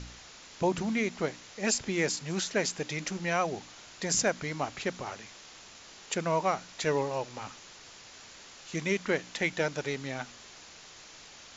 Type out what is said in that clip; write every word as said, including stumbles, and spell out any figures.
ဗုဒ္ဓဟူးနေ့အတွက် เอส บี เอส News Flash သတင်းထူးများကိုတင်ဆက်ပေးမှာဖြစ်ပါတယ်ကျွန်တော်က Gerald အောင်ပါယနေ့အတွက်ထိပ်တန်းသတင်းများ